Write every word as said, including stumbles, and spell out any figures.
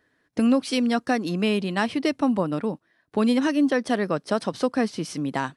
등록 시 입력한 이메일이나 휴대폰 번호로 본인 확인 절차를 거쳐 접속할 수 있습니다.